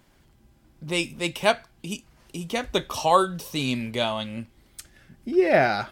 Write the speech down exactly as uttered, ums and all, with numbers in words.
they they kept he he kept the card theme going. Yeah.